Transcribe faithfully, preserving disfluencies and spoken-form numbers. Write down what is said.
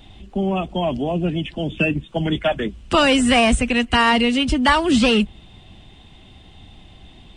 Com a, com a voz a gente consegue se comunicar bem. Pois é, secretário, a gente dá um jeito.